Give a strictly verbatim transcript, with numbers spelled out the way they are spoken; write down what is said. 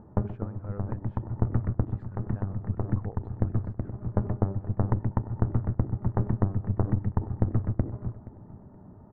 showing her revenge, she sat down with the corpse like still.